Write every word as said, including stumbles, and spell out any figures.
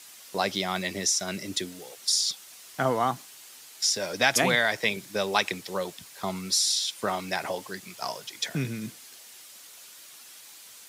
Lycaon and his son into wolves. Oh, wow. So that's Dang. where I think the lycanthrope comes from, that whole Greek mythology term. Mm-hmm.